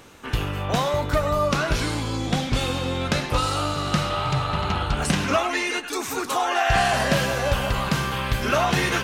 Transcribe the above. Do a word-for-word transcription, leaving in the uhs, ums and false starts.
Encore un jour on me dépasse, l'envie de tout foutre en l'air, l'envie de